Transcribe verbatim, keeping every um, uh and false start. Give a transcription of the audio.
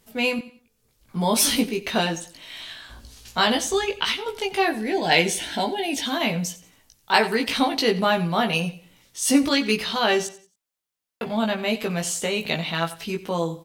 me, mostly because honestly, I don't think I realized how many times I recounted my money simply because I didn't want to make a mistake and have people